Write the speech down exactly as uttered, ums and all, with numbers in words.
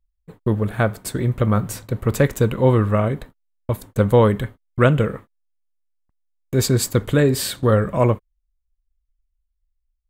we will have to implement the protected override of the void render. This is the place where all of